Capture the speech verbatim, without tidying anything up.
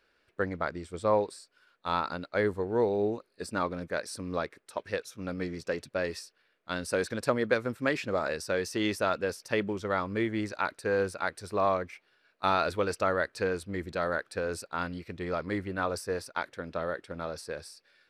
bringing back these results. Uh, and overall, it's now going to get some like top hits from the movies database. And so it's going to tell me a bit of information about it. So it sees that there's tables around movies, actors, actors large, uh, as well as directors, movie directors. And you can do like movie analysis, actor and director analysis.